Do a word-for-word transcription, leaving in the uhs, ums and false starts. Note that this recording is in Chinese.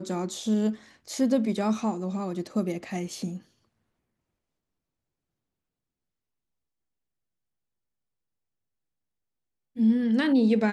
只要吃吃的比较好的话，我就特别开心。嗯，那你一般